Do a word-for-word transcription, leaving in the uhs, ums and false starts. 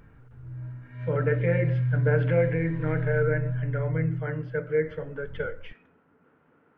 For decades, Ambassador did not have an endowment fund separate from the church.